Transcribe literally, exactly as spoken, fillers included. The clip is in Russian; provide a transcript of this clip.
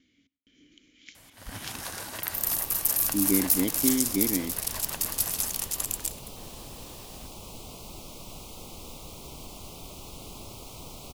Горбатая гора.